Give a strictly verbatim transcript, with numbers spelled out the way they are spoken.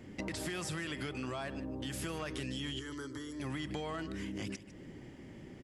It feels really good and right. You feel like a new human being reborn.